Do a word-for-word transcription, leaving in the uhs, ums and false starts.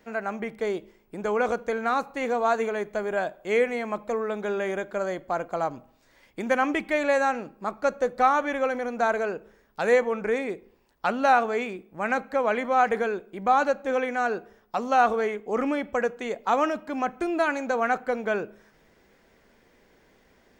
என்ற நம்பிக்கை இந்த உலகத்தில் நாஸ்திகவாதிகளை தவிர ஏனைய மக்கள் உள்ளங்களில் இருக்கிறதை பார்க்கலாம். இந்த நம்பிக்கையிலே தான் மக்கத்து காபிர்களும் இருந்தார்கள். அதே போன்று அல்லாஹ்வை வணக்க வழிபாடுகள் இபாதத்துகளினால் அல்லாஹ்வை ஒருமைப்படுத்தி அவனுக்கு மட்டும்தான் இந்த வணக்கங்கள்,